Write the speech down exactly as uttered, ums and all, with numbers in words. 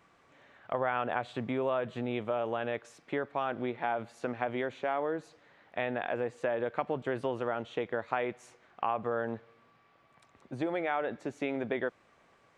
Around Ashtabula, Geneva, Lenox, Pierpont, we have some heavier showers. And as I said, a couple drizzles around Shaker Heights, Auburn. Zooming out to seeing the bigger